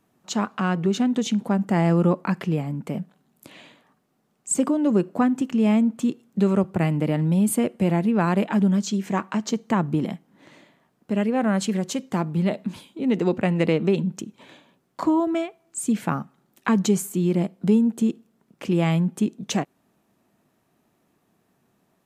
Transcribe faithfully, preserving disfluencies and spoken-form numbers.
a duecentocinquanta euro a cliente. Secondo voi quanti clienti dovrò prendere al mese per arrivare ad una cifra accettabile? Per arrivare a una cifra accettabile io ne devo prendere venti. Come si fa a gestire venti clienti? Cioè,